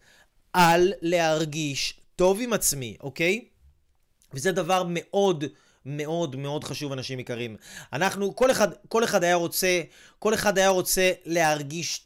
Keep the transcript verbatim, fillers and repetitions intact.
על להרגיש טוב עם עצמי, אוקיי? וזה דבר מאוד מאוד מאוד חשוב, אנשים יקרים. אנחנו, כל אחד, כל אחד היה רוצה, כל אחד היה רוצה להרגיש